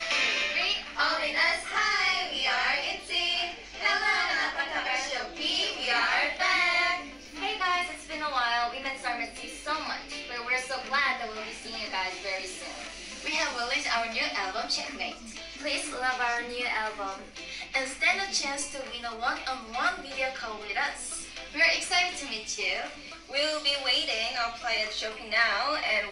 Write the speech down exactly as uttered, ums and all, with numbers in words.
Great holiness, hi, we are ITZY. Hello, napaka Shoki, we are back. Hey guys, it's been a while. We missed our Mitzi so much, but we're so glad that we'll be seeing you guys very soon. We have released our new album, Checkmate. Please love our new album and stand a chance to win a one-on-one video call with us. We're excited to meet you. We'll be waiting. I'll play at Shoki now and